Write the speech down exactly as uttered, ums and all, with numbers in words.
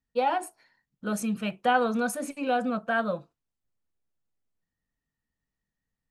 días los infectados. No sé si lo has notado.